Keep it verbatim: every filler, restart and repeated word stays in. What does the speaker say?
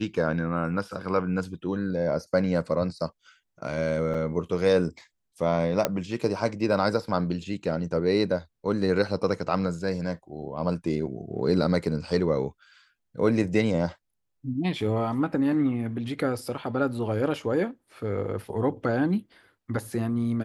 امريكا يعني. أنا الناس اغلب الناس بتقول اسبانيا، فرنسا، آه، برتغال. فلا بلجيكا دي حاجه جديده، انا عايز اسمع عن بلجيكا يعني. طب ايه ده؟ قول لي الرحله بتاعتك كانت عامله ازاي هناك، وعملت ايه، وايه الاماكن الحلوه، وقول لي الدنيا يعني. ماشي. هو عامة يعني بلجيكا الصراحة بلد صغيرة شوية في في أوروبا يعني. بس يعني